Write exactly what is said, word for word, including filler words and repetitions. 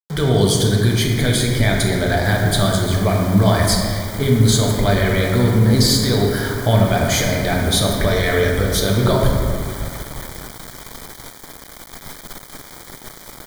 Doors to the Gucci Coast County and let our advertisers run right in the soft play area. Gordon is still on about shutting down the soft play area, but uh, we've got